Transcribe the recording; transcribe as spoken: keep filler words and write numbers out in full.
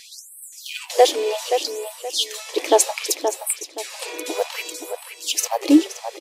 Даже мне, даже мне, прекрасно, прекрасно, прекрасно. Вот, вот, сейчас смотри, смотри.